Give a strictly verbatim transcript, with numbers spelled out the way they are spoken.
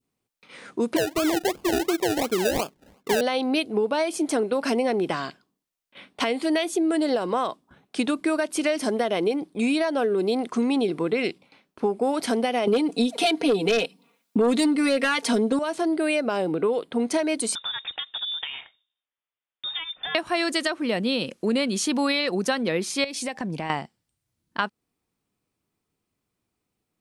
우편 또는 팩스로 신청자 등의 온라인 및 모바일 신청도 가능합니다. 단순한 신문을 넘어 기독교 가치를 전달하는 유일한 언론인 국민일보를 보고 전달하는 이 캠페인에 모든 교회가 전도와 선교의 마음으로 동참해 주시. 화요제자 훈련이 오는 이십오일 오전 열 시에 시작합니다.